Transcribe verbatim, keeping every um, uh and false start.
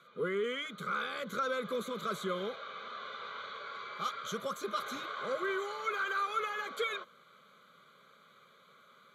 Oui, très très belle concentration. Ah, je crois que c'est parti. Oh oui, oh là là, oh là là, quel...